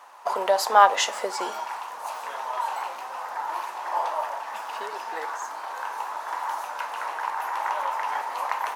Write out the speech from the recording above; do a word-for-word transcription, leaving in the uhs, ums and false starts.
Und das Magische für sie. Vielflex.